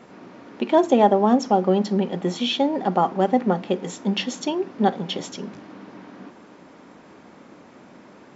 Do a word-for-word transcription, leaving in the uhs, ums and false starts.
Because they are the ones who are going to make a decision about whether the market is interesting, not interesting.